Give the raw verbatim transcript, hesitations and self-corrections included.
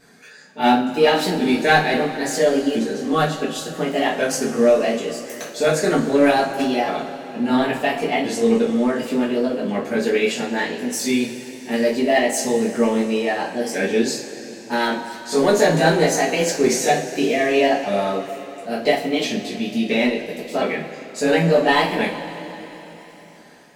Um, the option to be that I don't necessarily use as much, but just to point that out, that's the grow edges. So that's going to blur out the uh, non-affected edges a little bit more. If you want to do a little bit more preservation on that, you can see as I do that, it's slowly growing the uh, those edges. Um, so once I've done this, I basically set the area of, of definition to be debanded with the plugin. So then I can go back and I